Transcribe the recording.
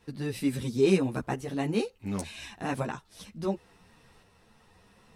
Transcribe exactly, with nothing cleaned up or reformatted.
de février, on ne va pas dire l'année. Non. Euh, voilà. Donc,